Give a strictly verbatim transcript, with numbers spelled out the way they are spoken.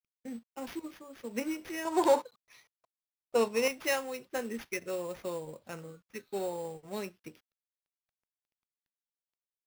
うん、あ、そうそうそう、ベネチアもそう、ベネチアも行ったんですけど、そう、あの、チェコも行ってき